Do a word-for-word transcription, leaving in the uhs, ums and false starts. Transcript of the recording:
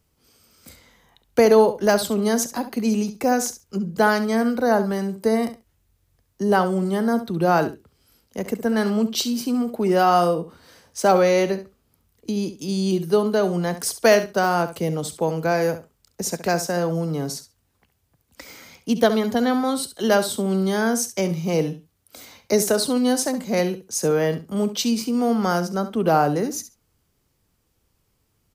Pero las uñas acrílicas dañan realmente la uña natural. Hay que tener muchísimo cuidado, saber y, y ir donde una experta que nos ponga esa clase de uñas. Y también tenemos las uñas en gel. Estas uñas en gel se ven muchísimo más naturales